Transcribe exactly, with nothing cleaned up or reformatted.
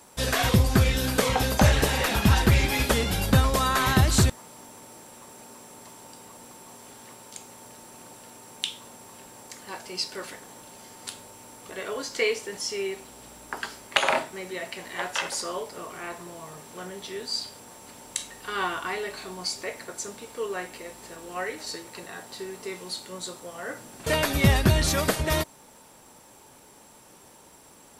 That tastes perfect. But I always taste and see, maybe I can add some salt or add more lemon juice. Uh, I like hummus thick, but some people like it uh, watery, so you can add two tablespoons of water.